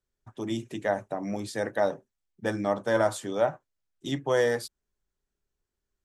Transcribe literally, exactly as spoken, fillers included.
turísticas, está muy cerca del norte de la ciudad y pues